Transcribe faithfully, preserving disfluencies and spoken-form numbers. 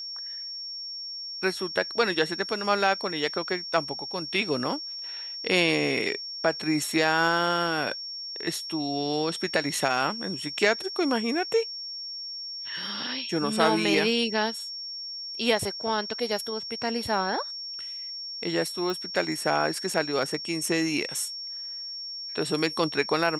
Resulta que, bueno, yo hace tiempo no me hablaba con ella, creo que tampoco contigo, ¿no? Eh, Patricia estuvo hospitalizada en un psiquiátrico, imagínate. Ay, Yo no no me sabía. digas. ¿Y hace cuánto que ya estuvo hospitalizada? Ella estuvo hospitalizada, es que salió hace quince días. Entonces me encontré con la